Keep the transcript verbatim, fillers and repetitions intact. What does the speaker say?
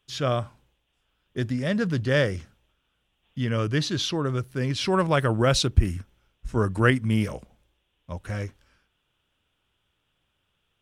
it's, uh, at the end of the day, you know, this is sort of a thing. It's sort of like a recipe for a great meal, okay?